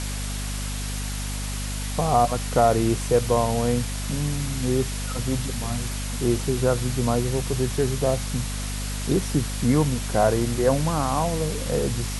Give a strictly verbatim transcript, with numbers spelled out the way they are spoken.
Fala, cara, esse é bom, hein? Hum, esse eu já vi demais. Esse eu já vi demais, eu vou poder te ajudar sim. Esse filme, cara, ele é uma aula é, de